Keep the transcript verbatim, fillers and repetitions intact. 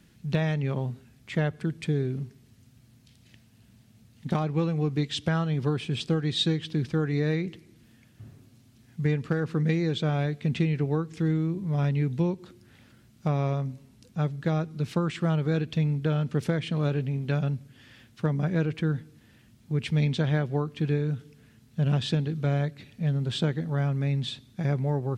Daniel chapter two. God willing, we'll be expounding verses thirty-six through thirty-eight. Be in prayer for me as I continue to work through my new book. Uh, I've got the first round of editing done, professional editing done from my editor, which means I have work to do, and I send it back. And then the second round means I have more work